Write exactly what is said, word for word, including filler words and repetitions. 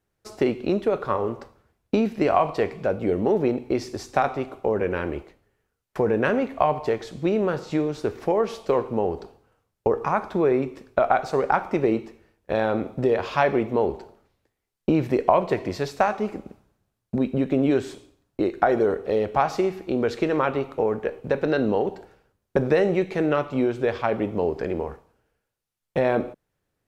take into account if the object that you're moving is static or dynamic. For dynamic objects, we must use the force torque mode or actuate, uh, sorry, activate um, the hybrid mode. If the object is static, we, you can use either a passive, inverse kinematic, or de dependent mode, but then you cannot use the hybrid mode anymore. Um,